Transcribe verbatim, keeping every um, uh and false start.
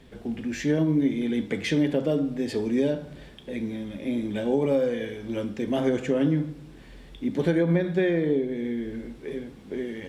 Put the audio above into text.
La construcción y la inspección estatal de seguridad en, en la obra de, durante más de ocho años y posteriormente eh, eh,